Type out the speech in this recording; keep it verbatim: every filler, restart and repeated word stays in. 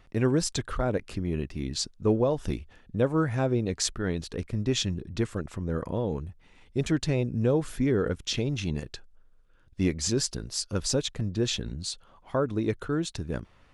In aristocratic communities, the wealthy, never having experienced a condition different from their own, entertain no fear of changing it. The existence of such conditions hardly occurs to them.